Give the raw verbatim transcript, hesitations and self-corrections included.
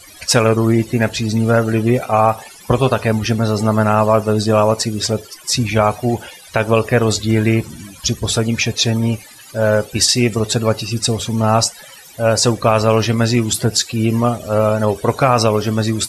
akcelerují ty nepříznivé vlivy a proto také můžeme zaznamenávat ve vzdělávacích výsledcích žáků tak velké rozdíly. Při posledním šetření P I S A v roce dva tisíce osmnáct se ukázalo, že mezi ústeckým, nebo prokázalo, že mezi